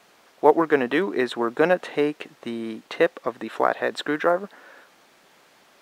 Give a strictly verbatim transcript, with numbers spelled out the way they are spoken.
what we're going to do is we're going to take the tip of the flathead screwdriver,